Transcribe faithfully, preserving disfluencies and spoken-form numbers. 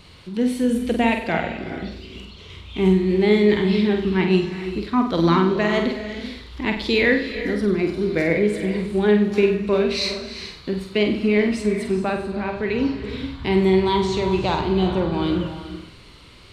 This is the back garden. And then I have my, we call it the long bed back here. Those are my blueberries. I have one big bush that's been here since we bought the property. And then last year we got another one.